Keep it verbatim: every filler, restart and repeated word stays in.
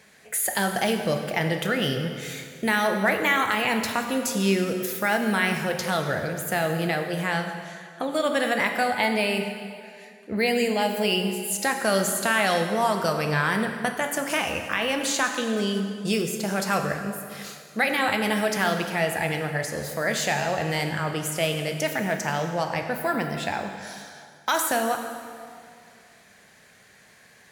Of a book and a dream. Now, right now, I am talking to you from my hotel room. So, you know, we have a little bit of an echo and a really lovely stucco style wall going on, but that's okay. I am shockingly used to hotel rooms. Right now, I'm in a hotel because I'm in rehearsals for a show, and then I'll be staying in a different hotel while I perform in the show. Also,